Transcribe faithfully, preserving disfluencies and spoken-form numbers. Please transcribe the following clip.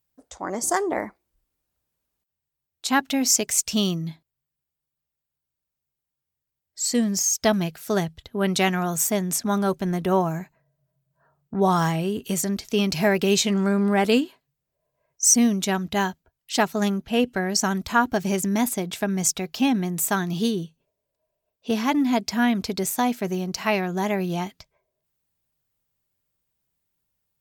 torn asunder. Chapter sixteen. Soon's stomach flipped when General Sin swung open the door. "Why isn't the interrogation room ready?" Soon jumped up, shuffling papers on top of his message from Mister Kim in Sanhee. He hadn't had time to decipher the entire letter yet.